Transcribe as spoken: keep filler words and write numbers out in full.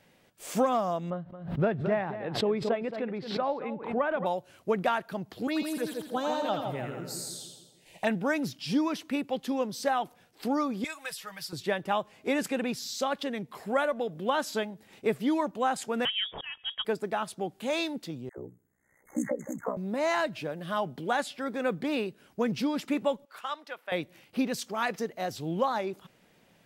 from the dead. And so he's saying it's going to be so incredible when God completes this plan of his and brings Jewish people to himself through you, Mister and Missus Gentile. It is going to be such an incredible blessing if you were blessed when they, because the gospel came to you. Imagine how blessed you're going to be when Jewish people come to faith. He describes it as life